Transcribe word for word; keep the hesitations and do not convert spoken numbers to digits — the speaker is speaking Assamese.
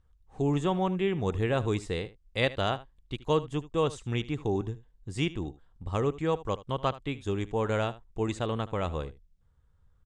সূৰ্য মন্দিৰ, মধেৰা হৈছে এটা টিকটযুক্ত স্মৃতিসৌধ যিটো ভাৰতীয় প্ৰত্নতাত্ত্বিক জৰীপৰ দ্বাৰা পৰিচালনা কৰা হয়।